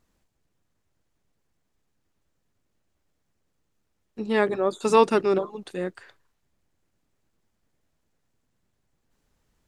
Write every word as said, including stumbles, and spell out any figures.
Ja, genau. Es versaut halt nur dein Mundwerk.